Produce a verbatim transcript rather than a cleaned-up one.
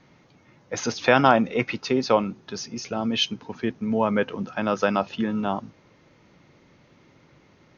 Es ist ferner ein Epitheton des islamischen Propheten Mohammed und einer seiner vielen Namen.